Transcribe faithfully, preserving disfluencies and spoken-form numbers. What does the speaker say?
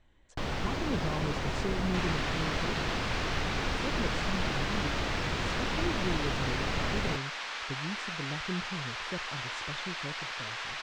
Talking to dollars can certainly be a communication. Second example indeed, especially rule was made forbidding the use of the Latin tongue except under special circumstances.